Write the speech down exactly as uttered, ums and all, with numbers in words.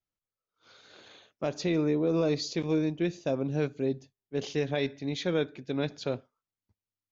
Mae'r teulu welais ti flwyddyn diwethaf yn hyfryd, felly rhaid i ni siarad gyda nhw eto.